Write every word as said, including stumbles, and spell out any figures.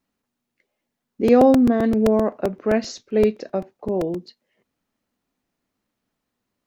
The old man wore a breastplate of gold.